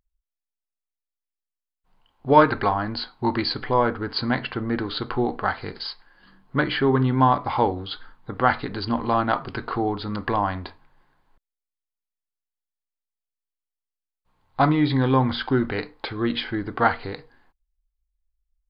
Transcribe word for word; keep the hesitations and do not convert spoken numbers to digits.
Wider blinds will be supplied with some extra middle support brackets. Make sure when you mark the holes the bracket does not line up with the cords on the blind. I'm using a long screw bit to reach through the bracket.